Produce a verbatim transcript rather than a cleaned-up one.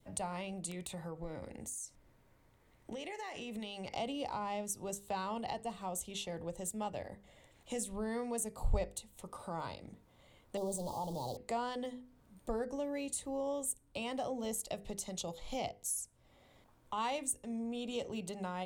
dying due to her wounds. Later that evening, Eddie Ives was found at the house he shared with his mother. His room was equipped for crime. There was an automatic gun, burglary tools, and a list of potential hits. Ives immediately denied